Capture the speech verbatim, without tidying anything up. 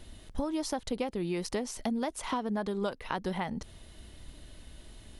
Pull yourself together, Eustace, and let's have another look at the hand.